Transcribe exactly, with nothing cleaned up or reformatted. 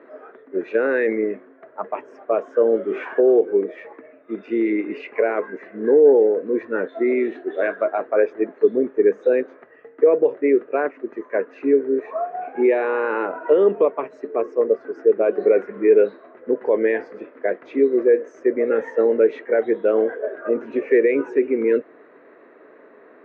do Jaime, a participação dos forros e de escravos no, nos navios, a, a palestra dele foi muito interessante. Eu abordei o tráfico de cativos e a ampla participação da sociedade brasileira no comércio de cativos e a disseminação da escravidão entre diferentes segmentos